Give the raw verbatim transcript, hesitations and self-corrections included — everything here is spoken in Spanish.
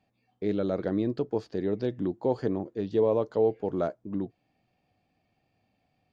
El alargamiento posterior del glucógeno es llevado a cabo por la gluconeogenesis.